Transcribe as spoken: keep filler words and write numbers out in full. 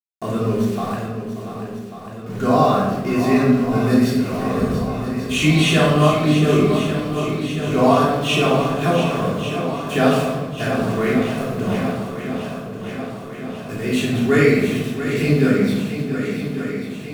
of the Most High. God is in the midst of us. She shall not be moved. God shall help her, just at the break of dawn. The nations rage, kingdoms